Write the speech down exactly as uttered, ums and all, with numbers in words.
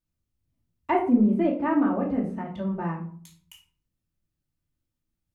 Azumi zai kama watan Satumba.